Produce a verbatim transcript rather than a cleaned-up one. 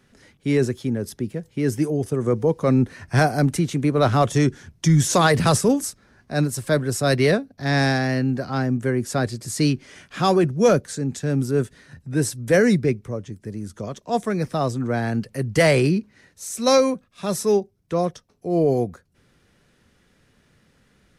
He is a keynote speaker. He is the author of a book on um, teaching people how to do side hustles. And it's a fabulous idea. And I'm very excited to see how it works in terms of this very big project that he's got, offering a thousand rand a day, slow hustle dot org.